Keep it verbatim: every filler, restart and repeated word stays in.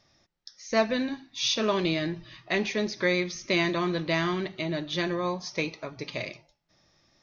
Seven Scillonian entrance graves stand on the down in a general state of decay.